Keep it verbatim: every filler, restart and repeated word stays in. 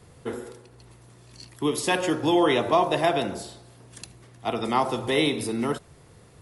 who have set your glory above the heavens, out of the mouth of babes and nurses